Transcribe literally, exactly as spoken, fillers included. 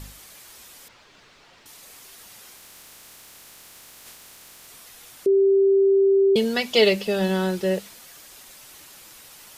İnmek gerekiyor herhalde.